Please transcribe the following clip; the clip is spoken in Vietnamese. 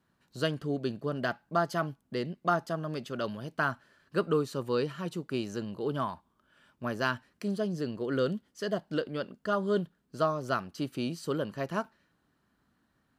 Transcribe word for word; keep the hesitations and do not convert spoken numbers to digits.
Doanh thu bình quân đạt ba trăm đến ba trăm năm mươi triệu đồng một hectare, gấp đôi so với hai chu kỳ rừng gỗ nhỏ. Ngoài ra, kinh doanh rừng gỗ lớn sẽ đạt lợi nhuận cao hơn do giảm chi phí số lần khai thác,